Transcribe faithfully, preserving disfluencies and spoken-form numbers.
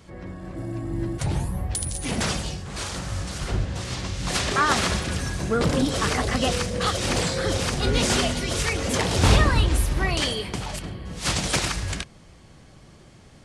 I will be Akakage. Initiate retreat! Killing spree!